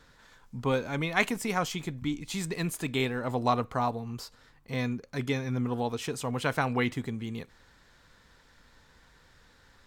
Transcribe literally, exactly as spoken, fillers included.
But, I mean, I can see how she could be... She's the instigator of a lot of problems. And, again, in the middle of all the shitstorm, which I found way too convenient.